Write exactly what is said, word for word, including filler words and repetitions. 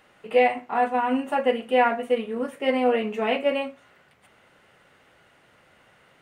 ठीक है, आसान सा तरीके आप इसे यूज़ करें और एंजॉय करें।